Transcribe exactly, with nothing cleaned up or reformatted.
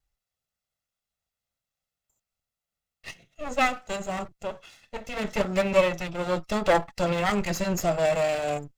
Esatto, esatto. E ti metti a vendere i tuoi prodotti autoctoni anche senza avere